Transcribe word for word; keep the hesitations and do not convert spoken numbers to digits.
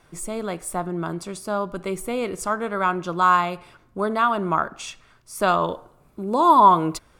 They say like seven months or so, but they say it started around July. We're now in March. So long.